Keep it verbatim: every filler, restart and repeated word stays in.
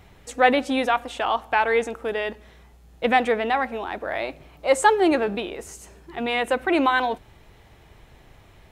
It's ready to use off the shelf, batteries included, event-driven networking library. It's something of a beast. I mean, it's a pretty monolithic